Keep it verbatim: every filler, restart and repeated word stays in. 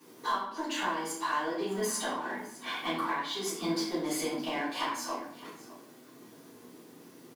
Popla tries piloting the star and crashes into the missing air castle.